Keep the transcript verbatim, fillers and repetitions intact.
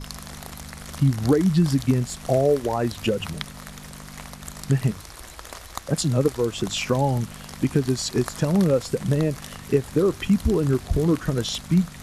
He rages against all wise judgment. Man, that's another verse that's strong, because it's it's telling us that, man, if there are people in your corner trying to speak